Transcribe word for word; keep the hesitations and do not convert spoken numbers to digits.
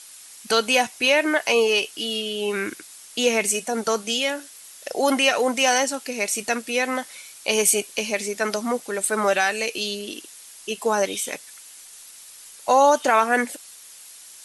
dos días pierna eh, y, y ejercitan dos días, un día, un día de esos que ejercitan pierna, ejerci- ejercitan dos músculos femorales y, y cuádriceps. O trabajan